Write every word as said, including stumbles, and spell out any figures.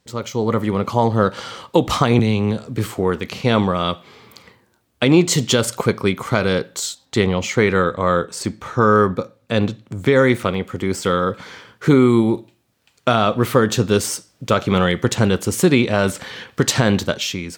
intellectual, whatever you want to call her, opining before the camera. I need to just quickly credit Daniel Schrader, our superb and very funny producer, who uh, referred to this documentary, Pretend It's a City, as pretend that she's